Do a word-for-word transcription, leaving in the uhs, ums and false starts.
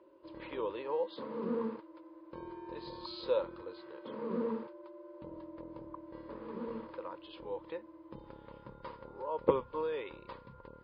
Purely awesome. This is a circle, isn't it? That I've just walked in? Probably.